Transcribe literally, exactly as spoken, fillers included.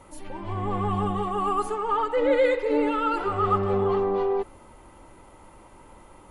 Sposa dichiarato